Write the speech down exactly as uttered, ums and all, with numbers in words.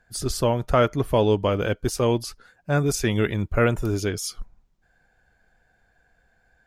It's the song title followed by the episodes and the singer in parentheses.